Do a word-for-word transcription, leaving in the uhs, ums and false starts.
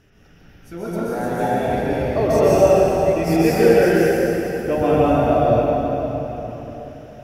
So what's a rag? Oh, so these stickers go on